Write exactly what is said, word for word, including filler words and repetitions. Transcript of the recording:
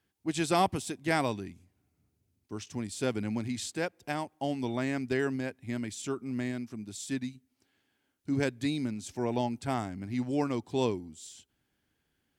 which is opposite Galilee. Verse twenty-seven, and when he stepped out on the land, there met him a certain man from the city who had demons for a long time, and he wore no clothes.